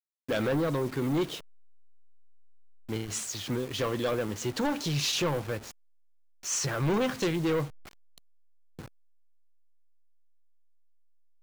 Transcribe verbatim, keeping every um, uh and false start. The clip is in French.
la manière dont ils communiquent, mais je me, j'ai envie de leur dire, mais c'est toi qui es chiant en fait. C'est à mourir tes vidéos.